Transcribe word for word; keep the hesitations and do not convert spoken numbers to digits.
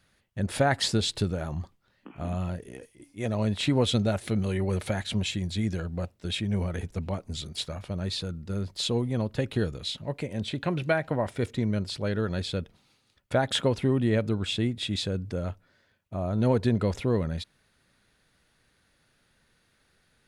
and fax this to them. Uh, you know, and she wasn't that familiar with the fax machines either, but uh, she knew how to hit the buttons and stuff. And I said, uh, so, you know, take care of this. Okay. And she comes back about fifteen minutes later, and I said, fax go through? Do you have the receipt? She said, uh, uh, no, it didn't go through. And I said,